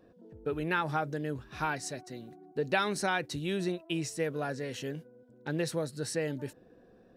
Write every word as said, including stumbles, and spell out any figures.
but we now have the new high setting. The downside to using E stabilization, and this was the same before,